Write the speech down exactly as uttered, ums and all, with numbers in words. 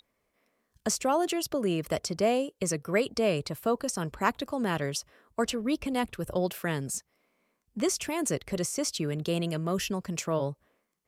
Astrologers believe that today is a great day to focus on practical matters or to reconnect with old friends. This transit could assist you in gaining emotional control.